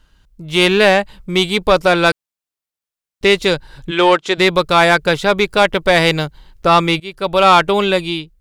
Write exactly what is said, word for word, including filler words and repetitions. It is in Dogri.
जेल्लै मिगी पता लग्गेआ जे खाते च लोड़चदे बकाए कशा बी घट्ट पैहे न तां मिगी घबराट होन लगी।